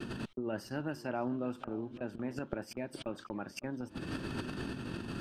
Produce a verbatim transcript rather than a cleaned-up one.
La seda serà un dels productes més apreciats pels comerciants estrangers.